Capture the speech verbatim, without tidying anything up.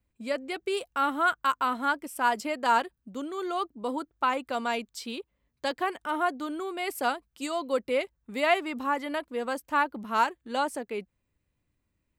यद्यपि अहाँ आ अहाँक साझेदार दुनू लोक बहुत पाइ कमाइत छी, तखन अहाँ दुनूमे सँ कियो गोटे व्यय विभाजनक व्यवस्थाक भार लऽ सकैत छी।